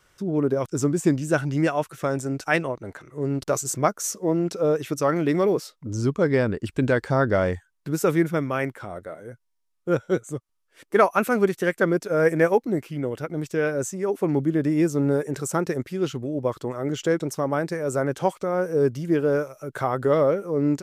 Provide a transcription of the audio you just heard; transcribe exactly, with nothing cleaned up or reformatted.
zuhole, der auch so ein bisschen die Sachen, die mir aufgefallen sind, einordnen kann. Und das ist Max und äh, ich würde sagen, legen wir los. Super gerne. Ich bin der Car-Guy. Du bist auf jeden Fall mein Car-Guy. so. Genau, anfangen würde ich direkt damit, äh, in der Opening Keynote hat nämlich der C E O von mobile punkt de so eine interessante empirische Beobachtung angestellt. Und zwar meinte er, seine Tochter, äh, die wäre Car Girl und